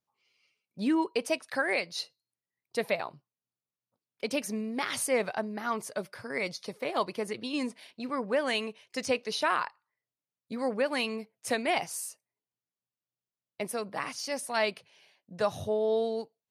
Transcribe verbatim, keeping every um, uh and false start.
You, it takes courage to fail. It takes massive amounts of courage to fail because it means you were willing to take the shot. You were willing to miss. And so that's just like the whole